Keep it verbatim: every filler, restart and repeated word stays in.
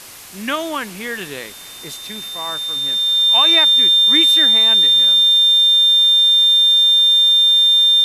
No one here today is too far from him. All you have to do is reach your hand to him